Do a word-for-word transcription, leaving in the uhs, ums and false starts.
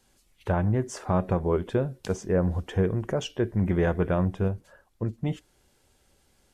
Daniels Vater wollte, dass er im Hotel- und Gaststättengewerbe lernte und nicht